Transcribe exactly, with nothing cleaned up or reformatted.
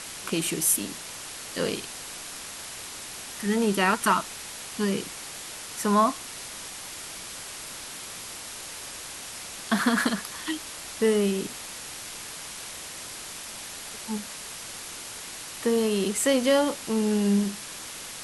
可以学习。对，可是你只要找对什么？对，嗯，对，所以就嗯。